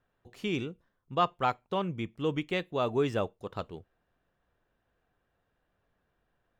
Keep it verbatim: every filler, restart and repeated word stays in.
অখিল বা প্ৰাক্তন বিপ্লৱীকে কোৱাগৈ যাওক কথাটো